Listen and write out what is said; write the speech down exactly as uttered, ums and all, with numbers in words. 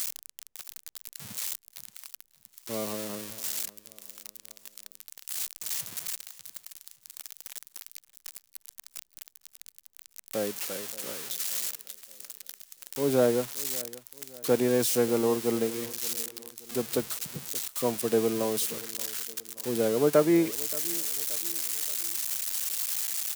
हाँ हाँ हाँ। Right right right. हो जाएगा, कर ही रहे स्ट्रगल और कर लेंगे जब तक कंफर्टेबल ना हो इसमें, हो जाएगा। बट अभी